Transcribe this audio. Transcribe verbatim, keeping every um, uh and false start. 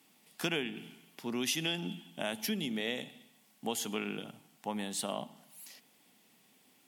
그를 부르시는 주님의 모습을 보면서